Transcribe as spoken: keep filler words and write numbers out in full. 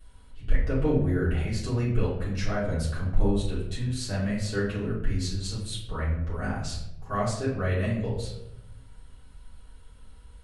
He picked up a weird, hastily built contrivance composed of two semicircular pieces of spring brass, crossed at right angles.